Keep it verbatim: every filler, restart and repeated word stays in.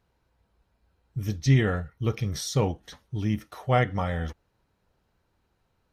The deer, looking soaked, leave quagmires.